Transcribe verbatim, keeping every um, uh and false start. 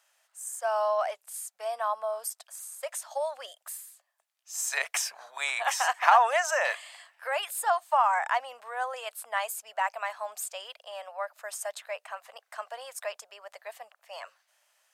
So it's been almost six whole weeks. Six weeks? How is it? Great so far. I mean, really, it's nice to be back in my home state and work for such great company. company. It's great to be with the Griffin fam.